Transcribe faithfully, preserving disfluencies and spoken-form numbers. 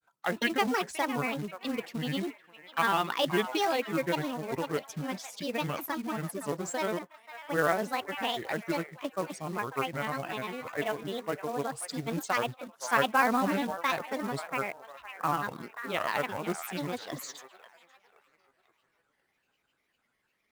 I think I'm like somewhere in, in between. Um, I do feel like you're getting a little bit too much Steven at some points as also. Whereas, like, okay, I feel like I focus on work right now, and I don't need like a little Steven side sidebar moment, but for the most part, um, yeah, I don't know, this scene is just